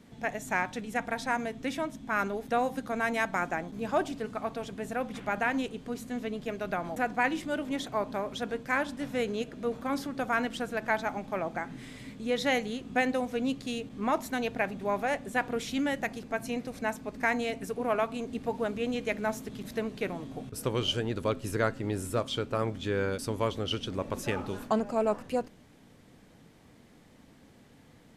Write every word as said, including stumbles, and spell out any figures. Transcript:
P S A, czyli zapraszamy tysiąc panów do wykonania badań. Nie chodzi tylko o to, żeby zrobić badanie i pójść z tym wynikiem do domu. Zadbaliśmy również o to, żeby każdy wynik był konsultowany przez lekarza onkologa. Jeżeli będą wyniki mocno nieprawidłowe, zaprosimy takich pacjentów na spotkanie z urologiem i pogłębienie diagnostyki w tym kierunku. Stowarzyszenie do walki z rakiem jest zawsze tam, gdzie są ważne rzeczy dla pacjentów. Onkolog Piotr